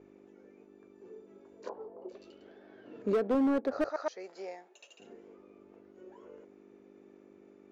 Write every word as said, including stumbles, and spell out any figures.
Я думаю, это хорошая идея.